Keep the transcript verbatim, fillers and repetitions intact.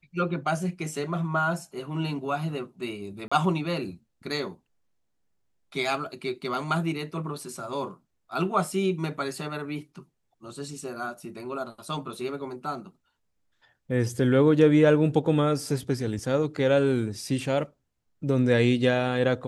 Lo que pasa es que C++ es un lenguaje de, de- de bajo nivel, creo, que, habla, que, que van más directo al procesador. Algo así me parece haber visto. No sé si será, si tengo la razón, pero sígueme comentando. Este, luego ya vi algo un poco más especializado que era el C Sharp, donde ahí ya era